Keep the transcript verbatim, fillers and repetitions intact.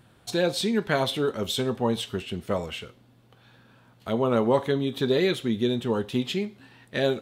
Dad, Senior Pastor of Centerpoints Christian Fellowship. I want to welcome you today as we get into our teaching. And